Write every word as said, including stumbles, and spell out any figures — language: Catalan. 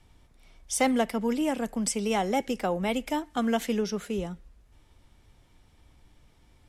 Sembla que volia reconciliar l'èpica homèrica amb la filosofia.